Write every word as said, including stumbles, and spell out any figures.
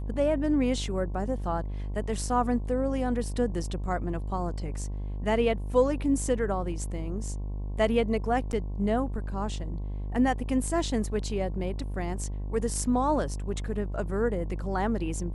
but they had been reassured by the thought that their sovereign thoroughly understood this department of politics, that he had fully considered all these things, that he had neglected no precaution, and that the concessions which he had made to France were the smallest which could have averted the calamities in